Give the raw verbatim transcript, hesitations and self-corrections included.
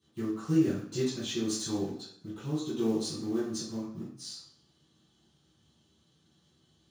Euclea did as she was told and closed the doors of the women's apartments.